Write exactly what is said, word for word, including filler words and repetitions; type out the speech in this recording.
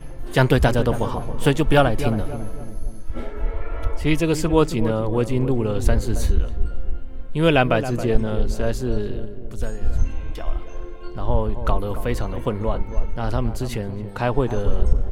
这样对大家都不好，所以就不要来听了。其实这个试播集呢，我已经录了三四次了，因为蓝白之间呢实在是不在角了，然后搞得非常的混乱。那他们之前开会的